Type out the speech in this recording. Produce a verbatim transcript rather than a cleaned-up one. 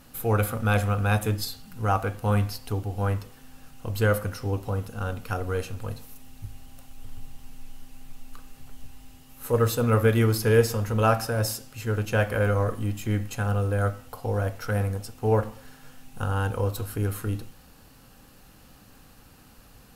four different measurement methods: rapid point, topo point, observe control point, and calibration point. For other similar videos to this on Trimble Access, be sure to check out our YouTube channel there, Corec Training and Support, and also feel free to